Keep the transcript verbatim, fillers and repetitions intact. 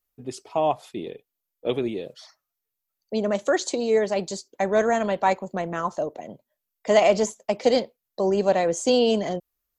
this path for you over the years? You know, my first two years, I just, I rode around on my bike with my mouth open because I, I just, I couldn't believe what I was seeing. And